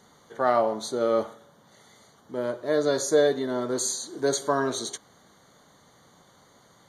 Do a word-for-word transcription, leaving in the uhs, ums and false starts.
problem. So, but as I said, you know, this this furnace is